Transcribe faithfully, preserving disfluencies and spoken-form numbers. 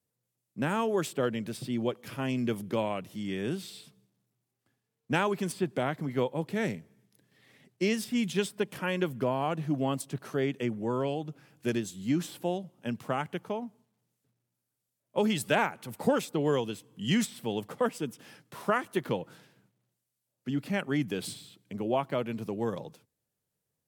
Now we're starting to see what kind of God he is. Now we can sit back and we go, okay, is he just the kind of God who wants to create a world that is useful and practical? Oh, he's that. Of course the world is useful. Of course it's practical. But you can't read this and go walk out into the world